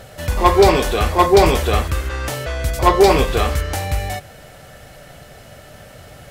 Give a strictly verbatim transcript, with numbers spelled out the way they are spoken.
Обгонуто, обгонуто, обгонуто.